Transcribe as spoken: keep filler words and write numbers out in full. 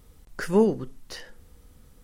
kvot